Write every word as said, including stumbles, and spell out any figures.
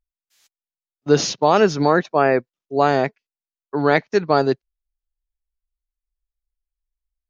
The spot is marked by a plaque erected by the